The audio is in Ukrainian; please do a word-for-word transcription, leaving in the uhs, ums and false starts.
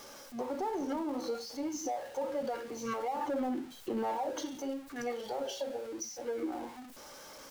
Богдан знову зустрівся поглядом із Морятином і нарочитий, ніж довше вивів собі ноги.